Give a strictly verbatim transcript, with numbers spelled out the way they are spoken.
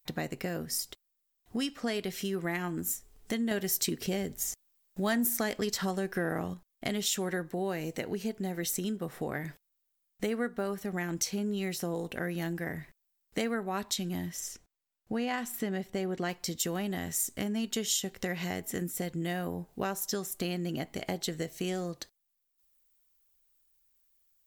by the ghost. We played a few rounds, then noticed two kids, one slightly taller girl and a shorter boy that we had never seen before. They were both around ten years old or younger. They were watching us. We asked them if they would like to join us, and they just shook their heads and said no while still standing at the edge of the field.